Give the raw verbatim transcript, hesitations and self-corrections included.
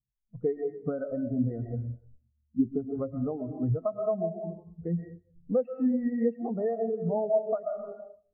ok, para a Nintendo D S. E eu penso que vai ser download, mas já está para download, ok? Mas se este não der, vão ao website